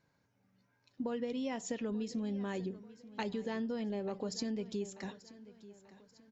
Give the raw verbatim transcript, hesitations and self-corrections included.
Volvería a hacer lo mismo en mayo, ayudando en la evacuación de Kiska.